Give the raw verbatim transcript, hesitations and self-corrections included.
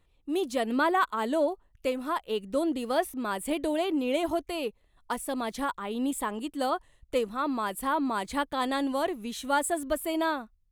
मी जन्माला आलो तेव्हा एक दोन दिवस माझे डोळे निळे होते असं माझ्या आईनी सांगितलं तेव्हा माझा माझ्या कानांवर विश्वासच बसेना.